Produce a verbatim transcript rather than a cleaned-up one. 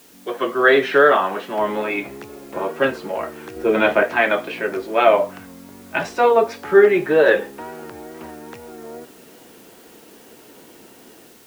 with a gray shirt on, which normally well, prints more. So then if I tighten up the shirt as well, that still looks pretty good.